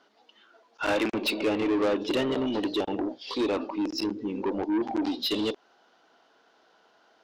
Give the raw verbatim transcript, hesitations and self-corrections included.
Hari mu kiganiro bagiranye n'umuryango ukwirakwiza inkingo mu bihugu bikennye